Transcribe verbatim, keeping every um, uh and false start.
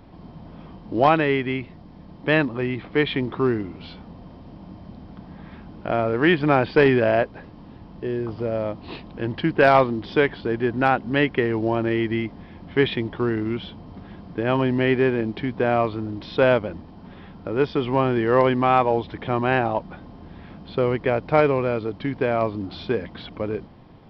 one eighty Bentley Fishing Cruise. Uh, the reason I say that is uh, in two thousand six they did not make a one eighty Fishing Cruise. They only made it in two thousand seven. Now, this is one of the early models to come out, so it got titled as a two thousand six, but it